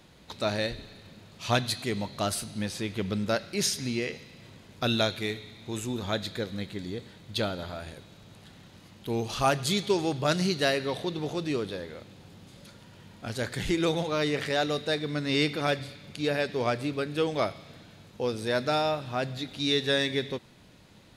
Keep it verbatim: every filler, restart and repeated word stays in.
है हज के मकासद में से कि बंदा इसलिए अल्लाह के हुजूर हज करने के लिए जा रहा है, तो हाजी तो वो बन ही जाएगा, खुद ब खुद ही हो जाएगा। अच्छा, कई लोगों का ये ख्याल होता है कि मैंने एक हज किया है तो हाजी बन जाऊंगा, और ज़्यादा हज किए जाएंगे तो